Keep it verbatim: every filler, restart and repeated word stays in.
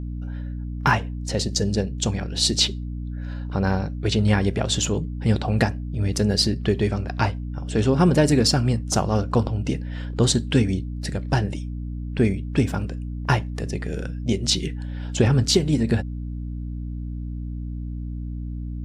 爱才是真正重要的事情。好，那维吉尼亚也表示说很有同感，因为真的是对对方的爱。好，所以说他们在这个上面找到的共同点都是对于这个伴侣对于对方的爱的这个连结，所以他们建立这个